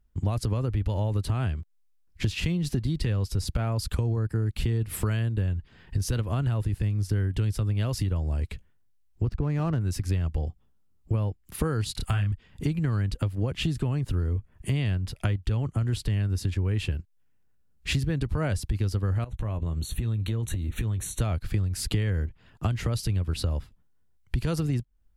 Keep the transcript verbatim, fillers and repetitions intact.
lots of other people all the time. Just change the details to spouse, coworker, kid, friend, and instead of unhealthy things, they're doing something else you don't like. What's going on in this example? Well, first, I'm ignorant of what she's going through, and I don't understand the situation. She's been depressed because of her health problems, feeling guilty, feeling stuck, feeling scared, untrusting of herself. Because of these